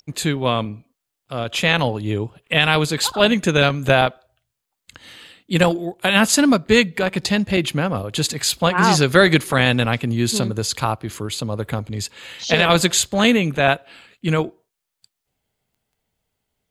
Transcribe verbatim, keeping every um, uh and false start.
to um, uh, channel you, and I was explaining to them that, you know, and I sent him a big, like a ten-page memo, just explain, because wow. he's a very good friend, and I can use mm-hmm. some of this copy for some other companies. Sure. And I was explaining that, you know,